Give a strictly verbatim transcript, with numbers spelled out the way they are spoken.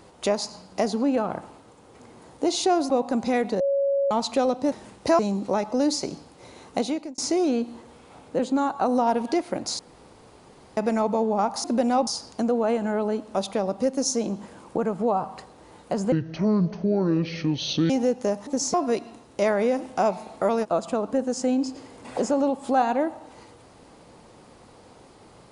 just as we are. This shows well compared to Australopithecus like Lucy. As you can see, there's not a lot of difference. A bonobo walks the bonobos in the way an early Australopithecine would have walked. As they turn toward us, you'll see that the, the pelvic area of early Australopithecines is a little flatter.